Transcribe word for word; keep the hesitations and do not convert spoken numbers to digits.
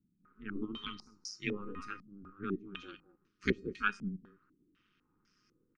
you know, a lot of times C L O and Tesla really trying to push their testing.